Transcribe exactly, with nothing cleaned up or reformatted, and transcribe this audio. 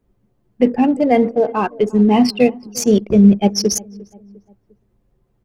The continental op is a master of deceit in the exercise.